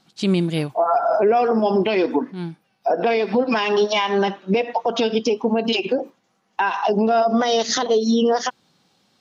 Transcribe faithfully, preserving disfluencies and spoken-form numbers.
ci mim réew. loolu moom doyagul. doyagul maa ngi ñaan nag bépp autorité ku ma dégg ah nga may xale yi nga xam